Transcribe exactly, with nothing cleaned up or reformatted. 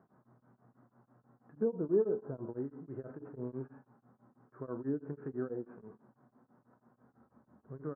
To build the rear assembly, we have to change to our rear configuration. Going to our